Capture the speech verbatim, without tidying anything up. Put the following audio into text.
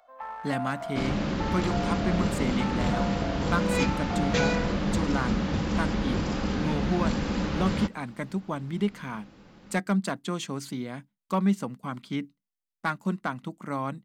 และมาเทก็ยกทัพไปเมืองเสเลียงแล้วตั้งสินกับจูฮงจูหลันตั้งอินโง่ห้วนลองคิดอ่านกันทุกวันมิได้ขาดจะกำจัดโจโฉเสียก็ไม่สมความคิดต่างคนต่างทุกข์ร้อน